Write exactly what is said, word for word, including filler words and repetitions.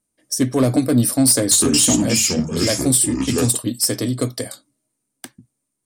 C'est pour la compagnie française Solutions S qui a conçu et construit cet hélicoptère.